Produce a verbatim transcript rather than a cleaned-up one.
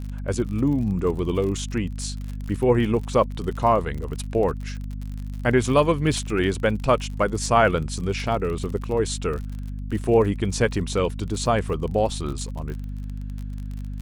as it loomed over the low streets before he looks up to the carving of its porch. And his love of mystery has been touched by the silence and the shadows of the cloister before he can set himself to decipher the bosses on it.